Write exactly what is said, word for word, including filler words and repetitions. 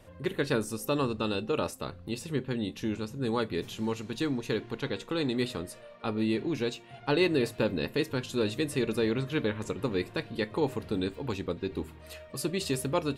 Gry karciane zostaną dodane do Rasta. Nie jesteśmy pewni, czy już w następnej łapie, czy może będziemy musieli poczekać kolejny miesiąc, aby je użyć, ale jedno jest pewne, Facepack chce dodać więcej rodzajów rozgrywek hazardowych, takich jak koło fortuny w obozie bandytów. Osobiście jestem bardzo